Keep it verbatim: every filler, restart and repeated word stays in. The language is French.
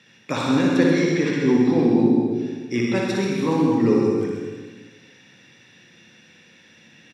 par Nathalie Perriot-Combeau et Patrick Van Globe.